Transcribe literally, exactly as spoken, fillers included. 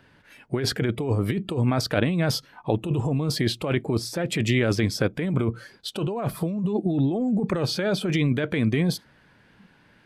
O escritor Vítor Mascarenhas, autor do romance histórico Sete Dias em Setembro, estudou a fundo o longo processo de independência